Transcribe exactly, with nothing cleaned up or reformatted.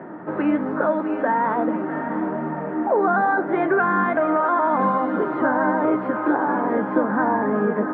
We're so sad. Was it right or wrong? We tried to fly so high that